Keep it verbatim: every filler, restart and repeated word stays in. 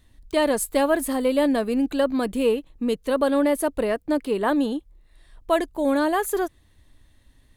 त्या रस्त्यावर झालेल्या नवीन क्लबमध्ये मित्र बनवण्याचा प्रयत्न केला मी, पण कोणालाच र